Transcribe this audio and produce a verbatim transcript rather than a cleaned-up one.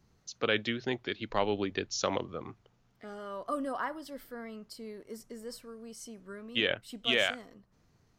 but I do think that he probably did some of them. Oh, oh no, I was referring to, is is this where we see Rumi? Yeah. She busts yeah. in.